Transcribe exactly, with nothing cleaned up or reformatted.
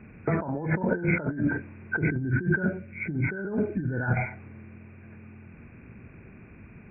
El famoso es Sadik, que significa sincero y veraz.